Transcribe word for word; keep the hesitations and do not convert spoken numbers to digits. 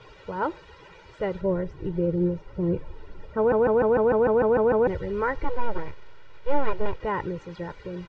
Well, said Horace, evading this point. However, remark another. You admit that, Missus Rapkin.